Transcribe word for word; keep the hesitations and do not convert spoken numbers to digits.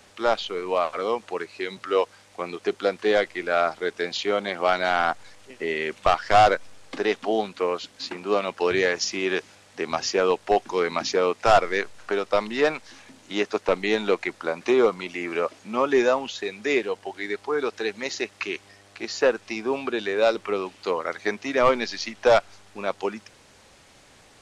plazo, Eduardo, por ejemplo, cuando usted plantea que las retenciones van a eh, bajar tres puntos, sin duda no podría decir demasiado poco, demasiado tarde, pero también, y esto es también lo que planteo en mi libro, no le da un sendero, porque después de los tres meses, ¿qué? ¿Qué certidumbre le da al productor? Argentina hoy necesita una política